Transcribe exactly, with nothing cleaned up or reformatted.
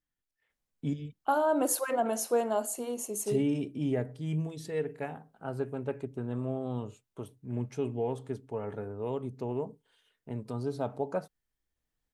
Y Ah, me suena, me suena, sí, sí, sí. sí, y aquí muy cerca, haz de cuenta que tenemos pues muchos bosques por alrededor y todo. Entonces, a pocas